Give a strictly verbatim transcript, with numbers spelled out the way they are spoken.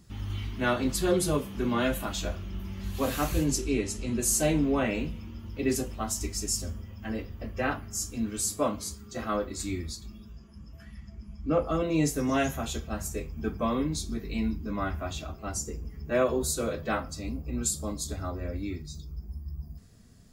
Now, in terms of the myofascia, what happens is, in the same way, it is a plastic system, and it adapts in response to how it is used. Not only is the myofascia plastic, the bones within the myofascia are plastic. They are also adapting in response to how they are used.